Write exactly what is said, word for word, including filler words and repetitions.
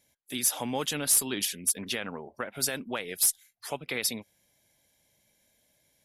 These homogeneous solutions in general represent waves propagating